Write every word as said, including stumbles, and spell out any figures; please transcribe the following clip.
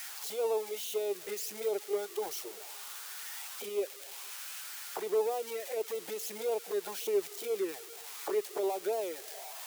Тело умещает бессмертную душу. И пребывание этой бессмертной души в теле предполагает